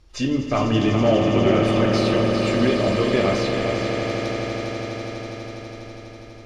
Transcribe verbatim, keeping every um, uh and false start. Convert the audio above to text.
Team parmi les membres de la fraction tués en opération.